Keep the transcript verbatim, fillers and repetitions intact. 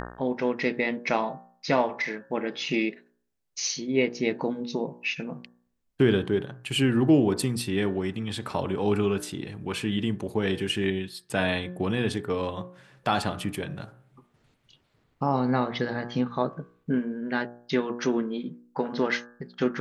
欧洲这边找教职或者去企业界工作，是吗？对的，对的，就是如果我进企业，我一定是考虑欧洲的企业，我是一定不会就是在国内的这个大厂去卷的。哦，那我觉得还挺好的。嗯，那就祝你工作顺，就祝。